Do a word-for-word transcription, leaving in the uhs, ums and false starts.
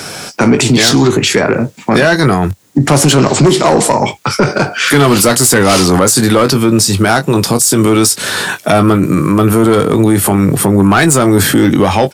damit ich nicht ja. schluderig werde. Und ja, genau. Die passen schon auf mich auf auch. Genau, aber du sagst es ja gerade so, weißt du, die Leute würden es nicht merken und trotzdem würde es, äh, man, man würde irgendwie vom, vom gemeinsamen Gefühl überhaupt